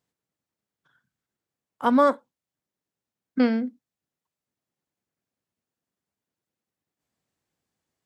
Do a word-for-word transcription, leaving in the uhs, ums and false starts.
Ama Hıı.